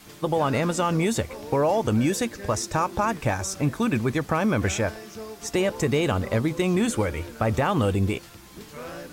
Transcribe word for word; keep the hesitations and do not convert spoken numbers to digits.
Available on Amazon Music for all the music plus top podcasts included with your Prime membership. Stay up to date on everything newsworthy by downloading the